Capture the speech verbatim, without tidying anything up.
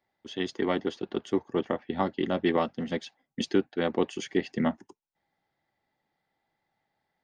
kus Eesti vaidlustatud suhkrutrahvi hagi läbivaatamiseks, mistõttu jääb otsus kehtima.